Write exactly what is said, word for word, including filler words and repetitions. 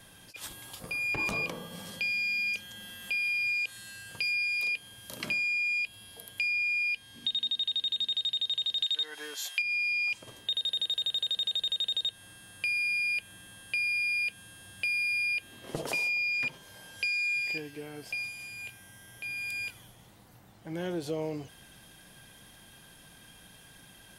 There it is. Okay, guys. And that is on